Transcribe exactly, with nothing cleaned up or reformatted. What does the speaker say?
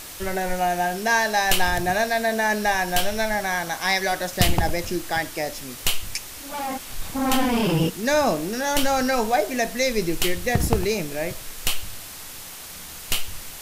I have a lot of stamina, bet you can't catch me. No, no, no, no. Why will I play with you, kid? That's so lame, right?